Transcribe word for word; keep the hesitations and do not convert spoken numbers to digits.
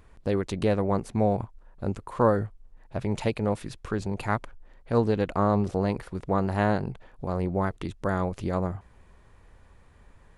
They were together once more, and the Crow, having taken off his prison cap, held it at arm's length with one hand, while he wiped his brow with the other.